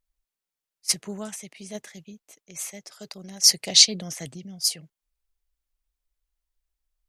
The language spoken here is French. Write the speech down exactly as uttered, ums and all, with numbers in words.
Ce pouvoir s'épuisa très vite et Seth retourna se cacher dans sa dimension.